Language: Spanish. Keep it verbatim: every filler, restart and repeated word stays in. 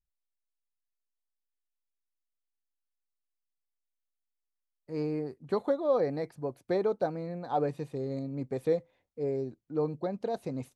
Eh, yo juego en Xbox, pero también a veces en mi P C. Eh, lo encuentras en